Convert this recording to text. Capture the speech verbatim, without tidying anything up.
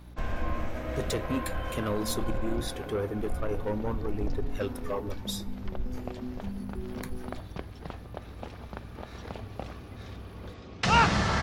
The technique can also be used to identify hormone-related health problems.